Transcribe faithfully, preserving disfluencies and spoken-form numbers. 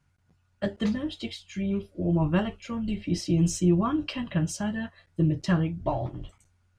At the most extreme form of electron deficiency one can consider the metallic bond.